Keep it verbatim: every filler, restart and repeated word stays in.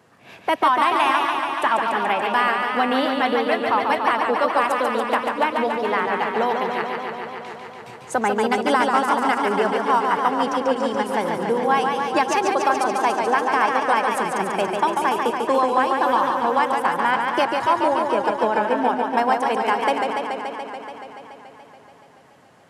แต่ต่อได้แล้วจะเอาไปทำอะไรได้บ้างวันนี้มาดูเรื่องของแว่นตา Google Glass ตัวนี้กับแวดวงกีฬาระดับโลกกันค่ะสมัยนี้นักกีฬาก็ซ้อมหนักอย่างเดียวไม่พอค่ะต้องมีเทคโนโลยีมาเสริมด้วยอย่างเช่นอุปกรณ์สวมใส่กับร่างกายก็กลายเป็นสิ่งจำเป็นต้องใส่ติดตัวไว้ตลอดเพราะว่าจะสามารถเก็บข้อมูลเกี่ยวกับตัวเราได้หมดไม่ว่าจะเป็นการเต้น